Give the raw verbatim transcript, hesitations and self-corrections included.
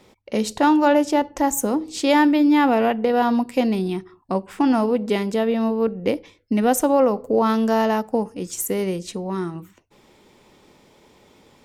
Ekitongole kya Taso kiyambye nnyo abalwadde ba Mukenenya okufuna obujjanjabi mu budde ne basobola okuwangaalako ekiseera ekiwanvu.